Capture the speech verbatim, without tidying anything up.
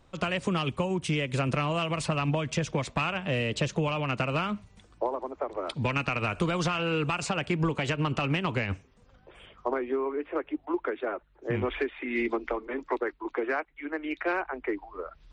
Al telèfon el coach i exentrenador del Barça d'handbol, Xesco Espar. Eh, Xesco, hola, bona tarda. Hola, bona tarda. Bona tarda. Tu veus el Barça, l'equip bloquejat mentalment o què? Home, jo veig l'equip bloquejat. Eh, mm. No sé si mentalment, però veig bloquejat i una mica en caiguda.